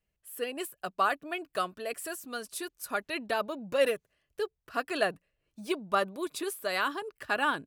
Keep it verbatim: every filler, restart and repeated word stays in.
سٲنس apartment complexes منٛز چھ ژھۄٹہٕ ڈبہٕ بٔرتھ تہٕ پھکہٕ لد، یہ بدبو چھ سیاحن کھران۔